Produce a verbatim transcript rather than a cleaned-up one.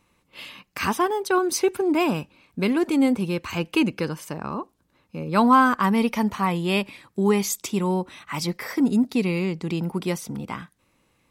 가사는 좀 슬픈데 멜로디는 되게 밝게 느껴졌어요. 영화 아메리칸 파이의 오에스티로 아주 큰 인기를 누린 곡이었습니다.